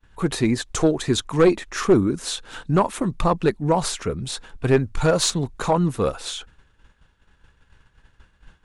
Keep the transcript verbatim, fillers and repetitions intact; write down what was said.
Socrates taught his great truths not from public rostrums, but in personal converse.